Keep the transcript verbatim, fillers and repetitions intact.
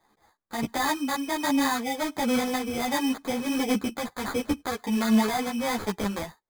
Per tant, vam demanar a Google que durant la diada mostrés un logotip específic pel commemorar l'onze de setembre.